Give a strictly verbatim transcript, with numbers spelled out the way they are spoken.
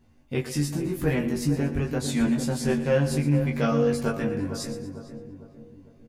Existen diferentes interpretaciones acerca del significado de esta tendencia.